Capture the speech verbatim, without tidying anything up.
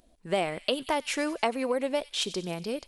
There, ain't that true, every word of it? She demanded.